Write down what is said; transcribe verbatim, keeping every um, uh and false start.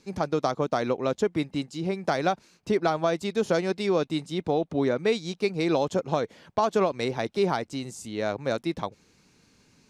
已經褪到大概第六啦。出邊電子兄弟啦，貼欄位置都上咗啲喎。電子寶貝啊，尾已經起攞出去，包咗落尾係機械戰士啊，咁有啲頭。